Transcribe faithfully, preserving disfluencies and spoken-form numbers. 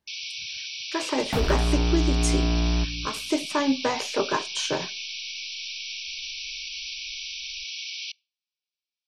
Gallai rhywbeth ddigwydd i ti, a thithau'n bell o gartre.